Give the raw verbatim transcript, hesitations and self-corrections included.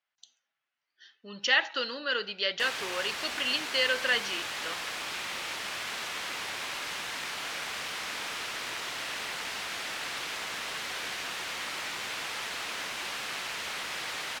Un certo numero di viaggiatori coprì l'intero tragitto.